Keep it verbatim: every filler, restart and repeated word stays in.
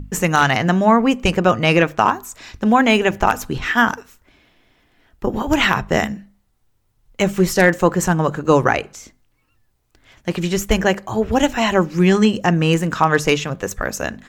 focusing on it. And the more we think about negative thoughts, the more negative thoughts we have. But what would happen if we started focusing on what could go right? Like if you just think like, oh, what if I had a really amazing conversation with this person?